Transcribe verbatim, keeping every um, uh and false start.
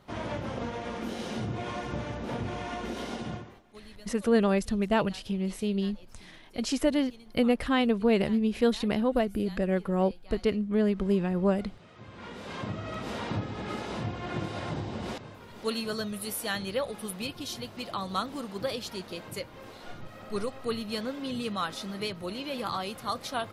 Missus Lynn always told me that when she came to see me. And she said it in a kind of way that made me feel she might hope I'd be a better girl, but didn't really believe I would. Bolivyalı müzisyenlere otuz bir kişilik bir Alman grubu da eşlik etti. Grup Bolivya'nın milli marşını ve Bolivya'ya ait halk şarkılarını